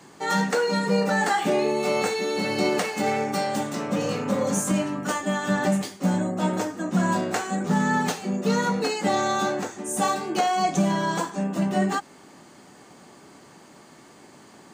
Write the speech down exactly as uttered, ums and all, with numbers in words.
Aku yang dimarahi di musim panas merupakan tempat bermain gembira. Sang gajah berkenal